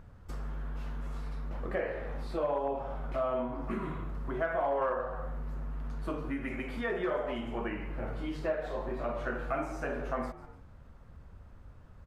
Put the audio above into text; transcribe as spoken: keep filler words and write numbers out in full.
Okay, so um, we have our, so the, the, the key idea of the, or the kind of key steps of this uncentered transfer